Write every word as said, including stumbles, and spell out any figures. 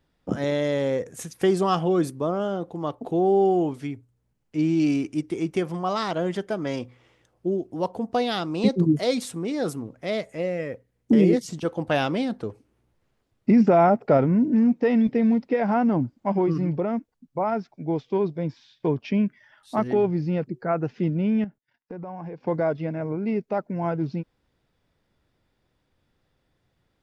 É, você fez um arroz branco, uma couve e, e, te- e teve uma laranja também. O, o acompanhamento é Isso, isso mesmo? É, é, é esse isso. de acompanhamento? Exato, cara. Não, não tem, não tem muito o que errar, não. Um arrozinho Uhum. branco, básico, gostoso, bem soltinho. Uma Sei. couvezinha picada fininha. Você dá uma refogadinha nela ali, tá com um alhozinho